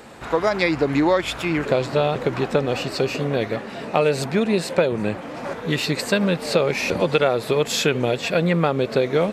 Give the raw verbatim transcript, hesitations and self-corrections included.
Kochania i do miłości. Każda kobieta nosi coś innego, ale zbiór jest pełny. Jeśli chcemy coś od razu otrzymać, a nie mamy tego,